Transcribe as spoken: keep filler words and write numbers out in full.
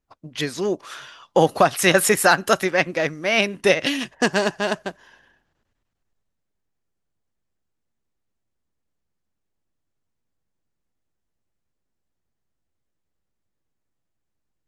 Gesù o qualsiasi santo ti venga in mente.